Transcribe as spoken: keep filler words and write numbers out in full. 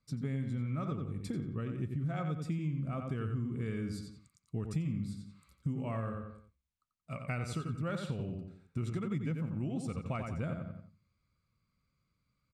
It's an advantage in another way too, right? If you have a team out there who is, or teams who are uh, at a certain threshold, there's going to be different rules that apply to them.